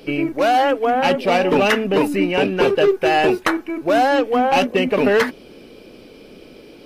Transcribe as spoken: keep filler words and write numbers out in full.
Where, where, I try to run, but see, I'm not that fast. Where, where, I think I'm first.